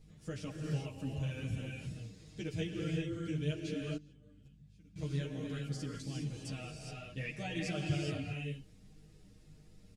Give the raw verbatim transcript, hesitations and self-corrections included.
Fresh off the flight from Perth, bit of heat room, bit of outshore. Probably had more breakfast in between, but uh, yeah, glad he's okay.